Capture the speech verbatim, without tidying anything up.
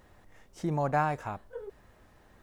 คีโมได้ครับ